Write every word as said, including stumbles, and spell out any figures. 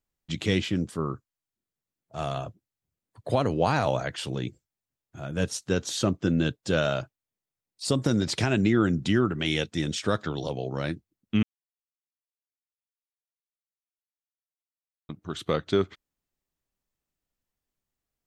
education for uh, quite a while, actually. Uh, that's that's something that uh, something that's kind of near and dear to me at the instructor level, right? Perspective.